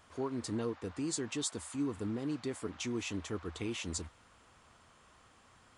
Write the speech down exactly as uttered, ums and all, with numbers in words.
Important to note that these are just a few of the many different Jewish interpretations of